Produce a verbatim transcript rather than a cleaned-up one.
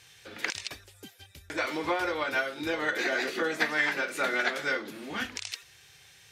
That Movado one, I've never heard that. The first time I heard that song, and I was like, what?